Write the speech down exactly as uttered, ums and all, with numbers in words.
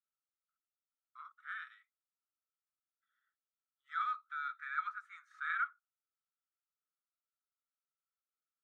Ok. Yo te, te debo ser sincero.